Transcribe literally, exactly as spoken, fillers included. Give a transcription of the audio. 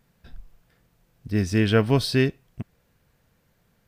Desejo a você